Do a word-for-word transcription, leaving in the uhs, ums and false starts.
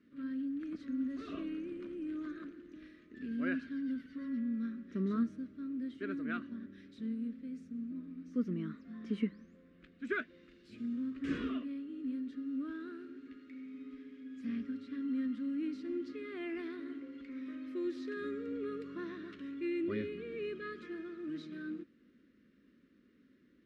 王爷，怎么了？练得怎么样？不怎么样，继续。继续。王爷。